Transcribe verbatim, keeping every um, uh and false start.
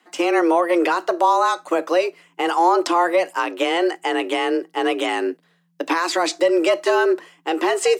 Tanner Morgan got the ball out quickly and on target again and again and again. The pass rush didn't get to him, and Penn State